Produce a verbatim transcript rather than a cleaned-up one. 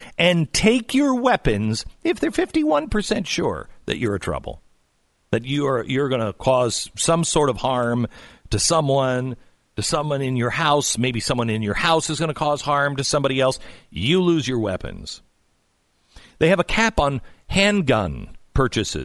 and take your weapons if they're fifty-one percent sure that you're a trouble, that you're you're going to cause some sort of harm to someone, to someone in your house. Maybe someone in your house is going to cause harm to somebody else. You lose your weapons. They have a cap on handgun purchases.